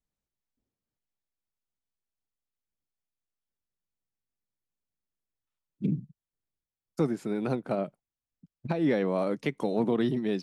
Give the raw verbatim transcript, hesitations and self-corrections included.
そうですね。なんか、海外は結構踊るイメー